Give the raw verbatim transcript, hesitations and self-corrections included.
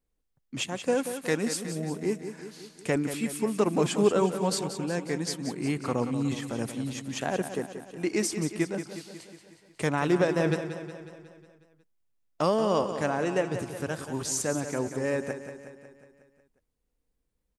مش عارف كان اسمه ايه. كان في فولدر مشهور قوي في مصر كلها، كان اسمه ايه، كراميش فرافيش مش عارف، كان ليه اسم كده. كان عليه بقى لعبة، اه كان عليه لعبة الفراخ والسمكة وجاتا.